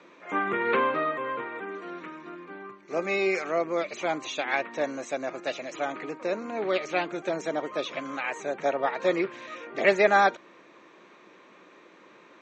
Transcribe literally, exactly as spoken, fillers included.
لومي ربع عشرين تشعة سنة قلتاش عشرين كلتن وعشرين كلتن سنة قلتاش عشرة أربعة دحر زينات